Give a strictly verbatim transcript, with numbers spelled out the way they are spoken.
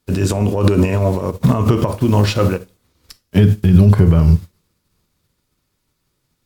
des endroits donnés, on va un peu partout dans le Chablais. Et, et donc, euh, ben,